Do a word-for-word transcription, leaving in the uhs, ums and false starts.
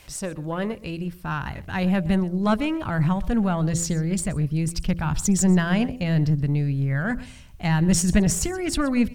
Episode one eighty-five. I have been loving our health and wellness series that we've used to kick off season nine and the new year. And this has been a series where we've